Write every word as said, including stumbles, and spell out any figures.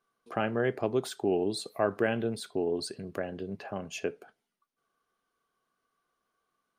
Primary public schools are Brandon Schools in Brandon Township.